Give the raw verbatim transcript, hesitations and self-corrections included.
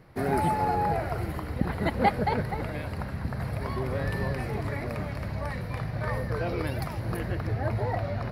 Seven minutes.